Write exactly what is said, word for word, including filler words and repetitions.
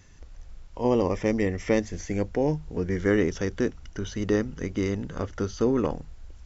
all our family and friends in Singapore will be very excited to see them again after so long